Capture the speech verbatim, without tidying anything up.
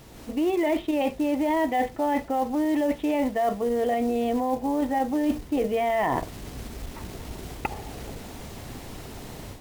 Виля тебя, да сколько было, всех забыла, не могу забыть тебя.